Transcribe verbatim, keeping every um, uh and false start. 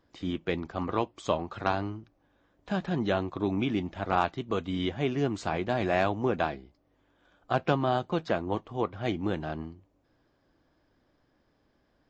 ที่เป็นคำรบสองครั้งถ้าท่านยังกรุงมิลินทราธิบดีให้เลื่อมใสได้แล้วเมื่อใดอาตมาก็จะงดโทษให้เมื่อนั้น